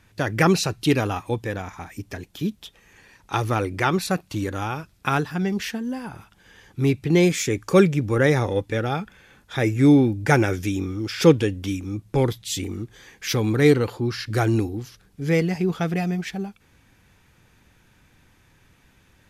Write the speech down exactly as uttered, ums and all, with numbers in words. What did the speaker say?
גם סאטירה לאופרה האיטלקית, אבל גם סאטירה על הממשלה, מפני שכל גיבורי האופרה היו גנבים, שודדים, פורצים, שומרי רכוש גנוב, ואלה היו חברי הממשלה.